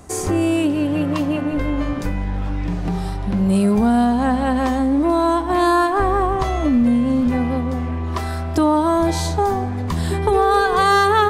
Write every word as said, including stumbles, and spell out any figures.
你问我爱你有多深，我爱